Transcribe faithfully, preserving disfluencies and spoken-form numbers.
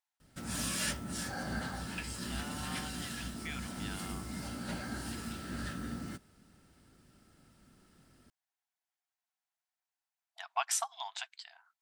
Bilmiyorum ya. Ya baksan ne olacak ki ya?